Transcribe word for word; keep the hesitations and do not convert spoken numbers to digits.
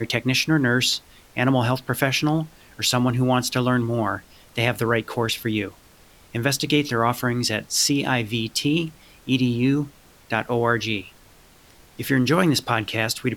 You're a technician or nurse, animal health professional, or someone who wants to learn more, they have the right course for you. Investigate their offerings at C I V T edu dot org. If you're enjoying this podcast, we'd